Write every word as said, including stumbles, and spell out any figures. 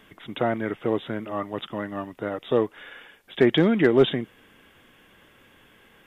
take some time there to fill us in on what's going on with that. So stay tuned. You're listening